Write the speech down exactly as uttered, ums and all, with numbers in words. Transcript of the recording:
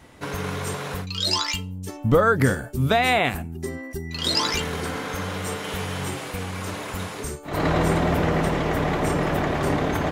Burger, van.